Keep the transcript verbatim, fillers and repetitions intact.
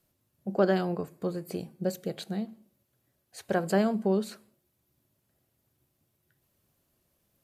układają go w pozycji bezpiecznej, sprawdzają puls